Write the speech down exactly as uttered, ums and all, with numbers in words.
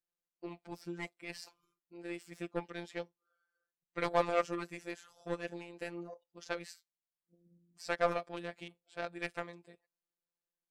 un puzzle que es de difícil comprensión, pero cuando lo resuelves dices, joder, Nintendo, pues habéis sacado la polla aquí, o sea, directamente.